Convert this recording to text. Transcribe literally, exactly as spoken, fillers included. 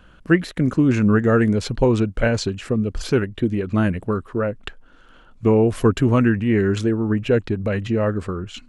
Freke's conclusion regarding the supposed passage from the Pacific to the Atlantic were correct, though for two hundred years they were rejected by geographers.